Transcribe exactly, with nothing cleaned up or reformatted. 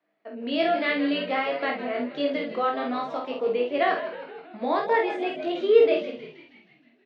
मेरो नानीले गायनमा ध्यान केन्द्रित गर्न नसकेको देखेर म त रिसले केही देखिनँ।